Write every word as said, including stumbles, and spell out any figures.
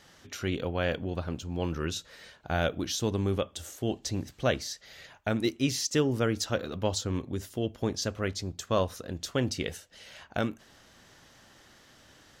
victory away at Wolverhampton Wanderers, uh, which saw them move up to fourteenth place. Um, it is still very tight at the bottom, with four points separating twelfth and twentieth. Um,